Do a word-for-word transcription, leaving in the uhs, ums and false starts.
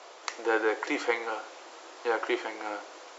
the the cliffhanger ya cliffhanger